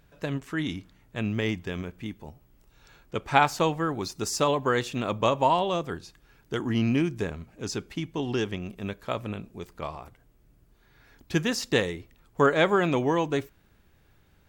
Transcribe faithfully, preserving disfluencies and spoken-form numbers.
them free and made them a people. The Passover was the celebration above all others that renewed them as a people living in a covenant with God. To this day, wherever in the world they